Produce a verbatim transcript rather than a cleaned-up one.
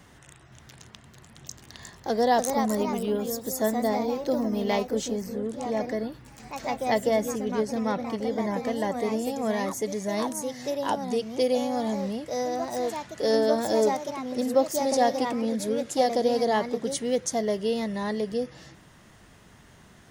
अगर आपको हमारी वीडियोस पसंद आए तो हमें लाइक और शेयर ज़रूर किया करें, ताकि ऐसी वीडियोस हम आपके लिए बनाकर लाते रहें और ऐसे डिज़ाइन आप देखते रहें। और हमें इनबॉक्स में जाके कमेंट ज़रूर किया करें अगर आपको कुछ भी अच्छा लगे या ना लगे।